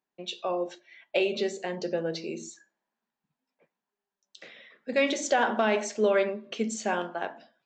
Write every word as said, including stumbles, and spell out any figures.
range of ages and abilities. We're going to start by exploring Kids Sound Lab.